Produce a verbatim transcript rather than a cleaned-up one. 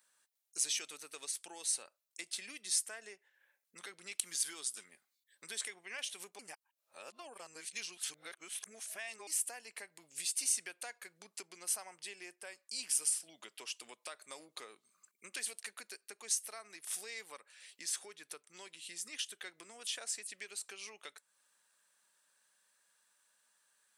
за счет вот этого спроса эти люди стали, ну, как бы некими звездами. Ну, то есть, как бы, понимаешь, что вы и стали как бы вести себя так, как будто бы на самом деле это их заслуга, то, что вот так наука... Ну, то есть, вот какой-то такой странный флейвор исходит от многих из них, что как бы, ну, вот сейчас я тебе расскажу, как...